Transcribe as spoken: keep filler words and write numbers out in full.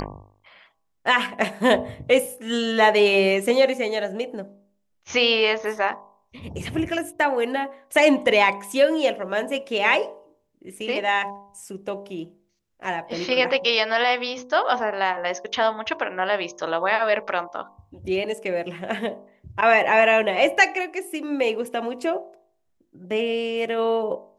Ah, es la de Señor y Señora Smith, ¿no? Sí, es esa. Esa película sí está buena. O sea, entre acción y el romance que hay, sí le ¿Sí? da su toque a la película. Fíjate que yo no la he visto, o sea, la, la he escuchado mucho, pero no la he visto. La voy a ver pronto. Tienes que verla. A ver, a ver, a una. Esta creo que sí me gusta mucho, pero